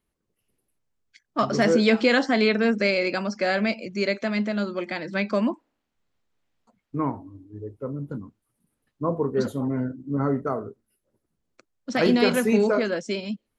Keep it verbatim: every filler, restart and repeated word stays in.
O, o sea, Entonces, si yo quiero salir desde, digamos, quedarme directamente en los volcanes, ¿no hay cómo? no, directamente no. No, porque O sea, eso no es, no es habitable. o sea, y Hay no hay refugios casitas, así.